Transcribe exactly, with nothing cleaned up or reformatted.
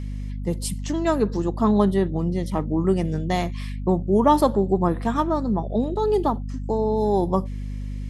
내 집중력이 부족한 건지 뭔지 잘 모르겠는데 이거 몰아서 보고 막 이렇게 하면은 막 엉덩이도 아프고 막